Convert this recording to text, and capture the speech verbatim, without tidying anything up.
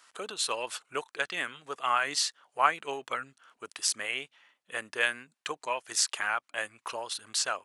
Kutuzov looked at him with eyes wide open with dismay, and then took off his cap and crossed himself.